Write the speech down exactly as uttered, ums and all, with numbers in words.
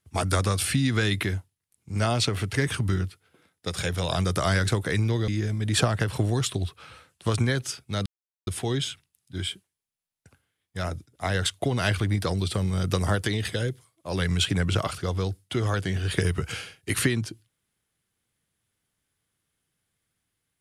Maar dat dat vier weken na zijn vertrek gebeurt, dat geeft wel aan dat de Ajax ook enorm die, met die zaak heeft geworsteld. Het was net na de Voice, dus ja, Ajax kon eigenlijk niet anders dan, dan hard ingrijpen. Alleen misschien hebben ze achteraf wel te hard ingegrepen. Ik vind